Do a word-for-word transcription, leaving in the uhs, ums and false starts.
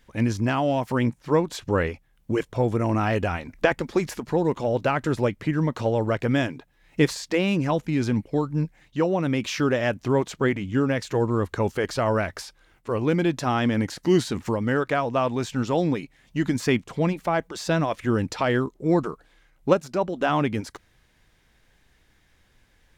and is now offering throat spray with povidone iodine. That completes the protocol doctors like Peter McCullough recommend. If staying healthy is important, you'll want to make sure to add throat spray to your next order of Cofix R X. For a limited time and exclusive for America Out Loud listeners only, you can save twenty-five percent off your entire order. Let's double down against